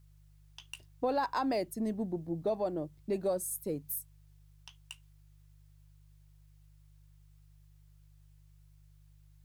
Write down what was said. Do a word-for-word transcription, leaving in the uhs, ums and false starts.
Bola Ahmed Tinubu bụbu gọvanọ Lagos steeti.